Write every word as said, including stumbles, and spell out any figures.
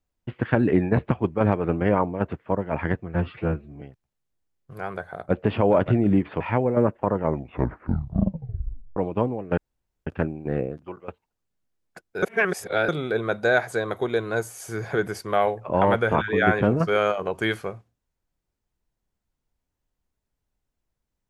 تخلي الناس تاخد بالها بدل ما هي عماله تتفرج على حاجات ملهاش لازمه يعني. عندك حق. انت عندك شوقتني ليه بصراحه، حاول انا اتفرج على المسلسل رمضان ولا كان دول بس. بس المداح زي ما كل الناس بتسمعه، اه حمادة بتاع هلال كل يعني سنه. شخصية لطيفة.